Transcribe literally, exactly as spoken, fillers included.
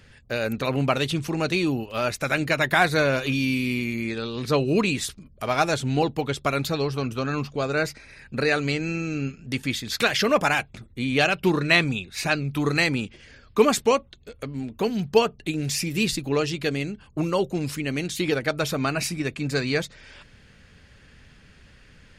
entre el bombardeig informatiu, estar tancat a casa i els auguris, a vegades molt poc esperançadors, doncs donen uns quadres realment difícils. Clar, això no ha parat, i ara tornem-hi, sant tornem-hi. Com es pot, com pot incidir psicològicament un nou confinament, sigui de cap de setmana, sigui de quinze dies,